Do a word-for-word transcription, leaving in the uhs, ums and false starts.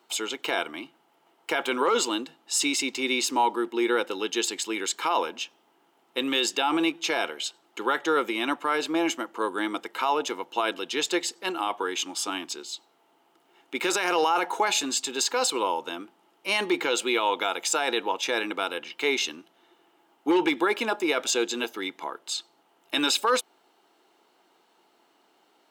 Officers Academy, Captain Roseland, C C T D Small Group Leader at the Logistics Leaders College, and Miz Dominique Chatters, Director of the Enterprise Management Program at the College of Applied Logistics and Operational Sciences. Because I had a lot of questions to discuss with all of them, and because we all got excited while chatting about education, we'll be breaking up the episodes into three parts. In this first